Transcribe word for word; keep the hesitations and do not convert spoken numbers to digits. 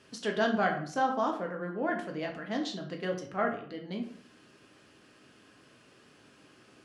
Mister Dunbar himself offered a reward for the apprehension of the guilty party, didn't he?